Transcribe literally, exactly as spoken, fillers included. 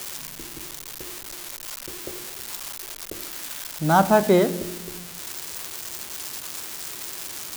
না থাকে